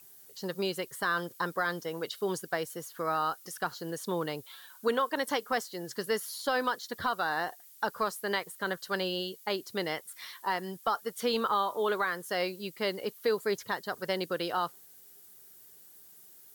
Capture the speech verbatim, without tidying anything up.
of music, sound and branding, which forms the basis for our discussion this morning. We're not going to take questions because there's so much to cover across the next kind of twenty-eight minutes. Um, but the team are all around, so you can if, feel free to catch up with anybody after.